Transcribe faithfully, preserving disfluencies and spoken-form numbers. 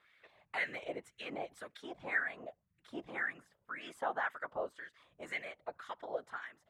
and, and it's in it. So Keith Haring, Keith Haring's free South Africa posters is in it a couple of times.